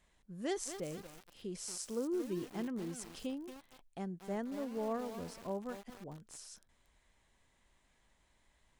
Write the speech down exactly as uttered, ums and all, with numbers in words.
This day he slew the enemy's king, and then the war was over at once.